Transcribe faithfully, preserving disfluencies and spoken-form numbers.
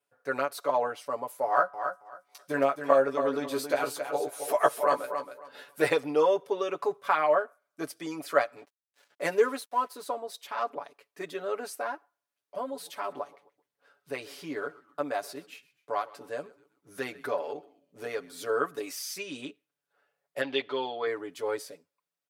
They're not scholars from afar. They're not They're part not of the religious, the religious status quo, far from, from it. it. They have no political power that's being threatened. And their response is almost childlike. Did you notice that? Almost childlike. They hear a message brought to them. They go, they observe, they see, and they go away rejoicing.